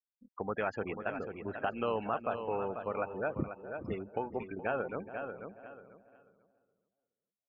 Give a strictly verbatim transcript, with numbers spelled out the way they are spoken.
¿Cómo te vas orientando? Buscando mapas por, por la ciudad. Sí, un poco complicado, ¿no?